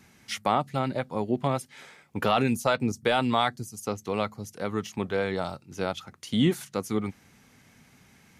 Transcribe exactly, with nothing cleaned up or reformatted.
Sparplan-App Europas. Und gerade in Zeiten des Bärenmarktes ist das Dollar-Cost-Average-Modell ja sehr attraktiv. Dazu würde